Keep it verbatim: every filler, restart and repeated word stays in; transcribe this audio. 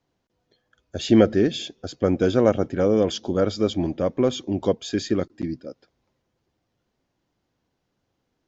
Així mateix, es planteja la retirada dels coberts desmuntables un cop cessi l'activitat.